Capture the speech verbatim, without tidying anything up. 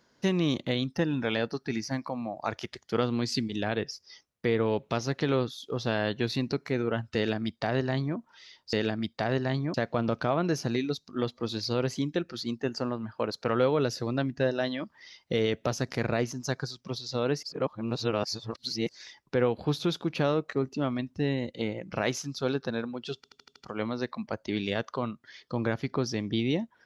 Ryzen y- e Intel en realidad utilizan como arquitecturas muy similares, pero pasa que los, o sea, yo siento que durante la mitad del año, de la mitad del año, o sea, cuando acaban de salir los, los procesadores Intel, pues Intel son los mejores, pero luego la segunda mitad del año eh, pasa que Ryzen saca sus procesadores, pero no se lo hace, sí, pero justo he escuchado que últimamente eh, Ryzen suele tener muchos problemas de compatibilidad con, con gráficos de Nvidia.